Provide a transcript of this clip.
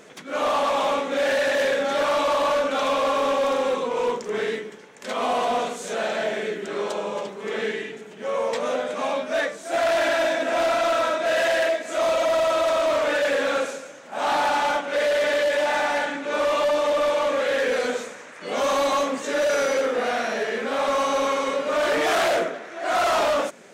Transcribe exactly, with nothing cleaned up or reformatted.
Long live your noble Queen, God save your Queen, you're the complex and victorious, happy and glorious, long to reign over you.